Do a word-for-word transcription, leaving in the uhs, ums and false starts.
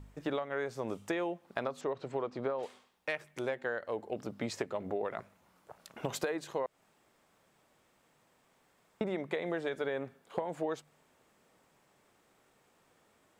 Dat je langer is dan de tail en dat zorgt ervoor dat hij wel echt lekker ook op de piste kan boarden. Nog steeds gewoon medium camber zit erin, gewoon voor.